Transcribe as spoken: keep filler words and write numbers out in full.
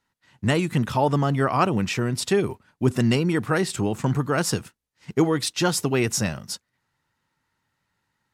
Now you can call them on your auto insurance too with the Name Your Price tool from Progressive. It works just the way it sounds.